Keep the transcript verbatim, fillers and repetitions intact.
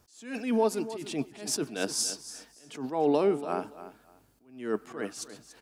Certainly wasn't teaching passiveness and to roll over when you're oppressed.